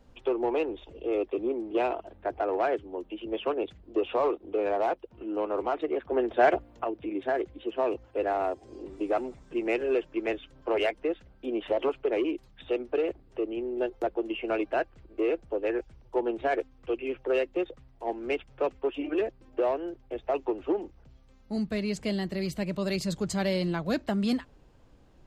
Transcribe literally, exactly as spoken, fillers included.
En aquests moments eh, tenim ja catalogades moltíssimes zones de sòl degradat. Lo normal seria començar a utilitzar aquest sòl per a, diguem, primer els primers projectes, iniciar-los per ahí, sempre tenint la condicionalitat de poder començar tots aquests projectes el més prop possible d'on està el consum. Un Peris que en la entrevista que podréis escuchar en la web también